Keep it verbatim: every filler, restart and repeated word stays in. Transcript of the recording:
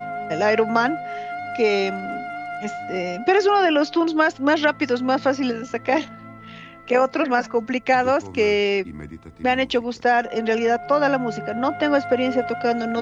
el Iron Man, que mm, este, pero es uno de los tunes más, más rápidos, más fáciles de sacar que otros más complicados que me han hecho gustar en realidad toda la música. No tengo experiencia tocando, no